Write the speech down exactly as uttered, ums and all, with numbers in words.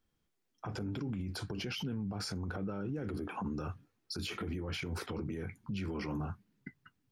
A ten drugi, co pociesznym basem gada, jak wygląda? Zaciekawiła się w torbie dziwożona.